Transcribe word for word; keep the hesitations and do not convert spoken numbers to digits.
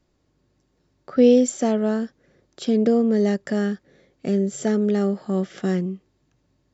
Kueh Syara Chendol Melaka and SAM Lau Hor Fun